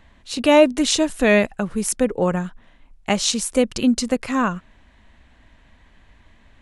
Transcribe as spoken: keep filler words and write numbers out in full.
She gave the chauffeur a whispered order as she stepped into the car.